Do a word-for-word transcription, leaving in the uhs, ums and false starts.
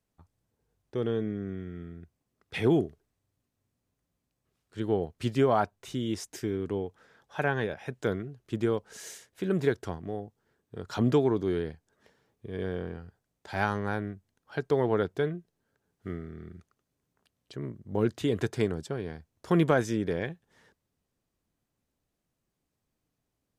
또는 배우 그리고 비디오 아티스트로 활약했던 비디오 필름 디렉터, 뭐 감독으로도 예, 예, 다양한 활동을 벌였던 음, 좀 멀티 엔터테이너죠. 예. 토니 바질의